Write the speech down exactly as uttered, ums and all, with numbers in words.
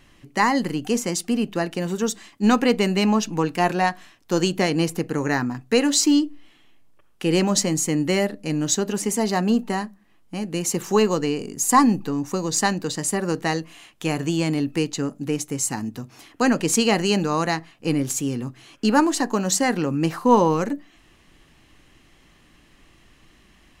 Tal riqueza espiritual que nosotros no pretendemos volcarla todita en este programa, pero sí queremos encender en nosotros esa llamita ¿eh? de ese fuego de santo, un fuego santo sacerdotal que ardía en el pecho de este santo. Bueno, que sigue ardiendo ahora en el cielo. Y vamos a conocerlo mejor